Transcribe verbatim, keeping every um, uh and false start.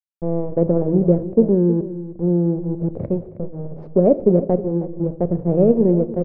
bah, dans la liberté de, de, de créer ce qu'on souhaite. Il n'y a pas de, il n'y a pas de règles, il n'y a pas